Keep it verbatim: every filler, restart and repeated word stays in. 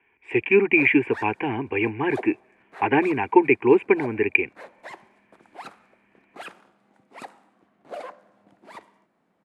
Security இஷ்யூஸை பார்த்தா பயமா இருக்கு. அதான் என் அக்கௌண்ட்டை க்ளோஸ் பண்ண வந்திருக்கேன்.